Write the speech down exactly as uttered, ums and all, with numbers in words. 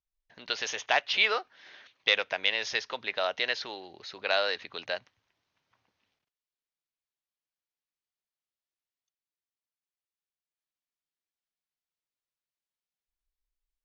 Entonces está chido, pero también es, es complicado, tiene su, su grado de dificultad.